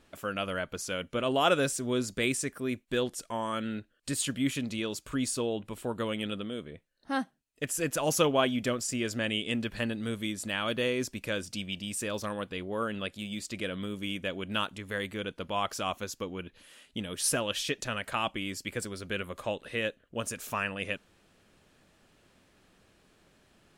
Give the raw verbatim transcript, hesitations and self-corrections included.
for another episode. But a lot of this was basically built on distribution deals pre-sold before going into the movie. Huh. It's it's also why you don't see as many independent movies nowadays, because D V D sales aren't what they were, and like you used to get a movie that would not do very good at the box office but would, you know, sell a shit ton of copies because it was a bit of a cult hit once it finally hit.